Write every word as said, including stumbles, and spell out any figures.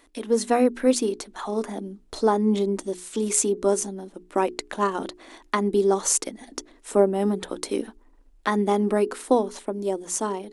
It was very pretty to behold him plunge into the fleecy bosom of a bright cloud and be lost in it for a moment or two, and then break forth from the other side.